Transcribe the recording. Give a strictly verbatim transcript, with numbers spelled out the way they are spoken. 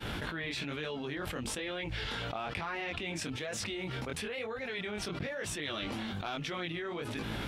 Recreation available here from sailing, uh, kayaking, some jet skiing, but today we're going to be doing some parasailing. I'm joined here with